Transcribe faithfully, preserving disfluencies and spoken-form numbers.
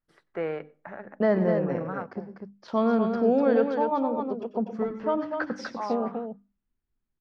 때 네네네. 하는 그, 그, 저는 도움을 요청하는 것도 조금 불편해가지고